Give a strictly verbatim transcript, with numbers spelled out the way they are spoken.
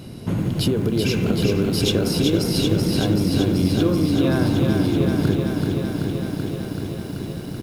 Те бреши, которые сейчас есть, они до меня.